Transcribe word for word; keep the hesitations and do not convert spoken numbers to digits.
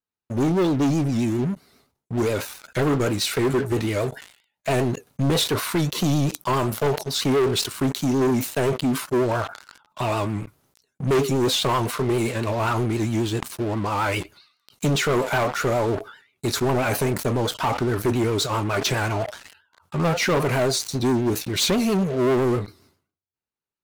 we will leave you with everybody's favorite video. And Mister Freaky on vocals here, Mister Freaky Louie, thank you for um, making this song for me and allowing me to use it for my intro, outro. It's one of, I think, the most popular videos on my channel. I'm not sure if it has to do with your singing or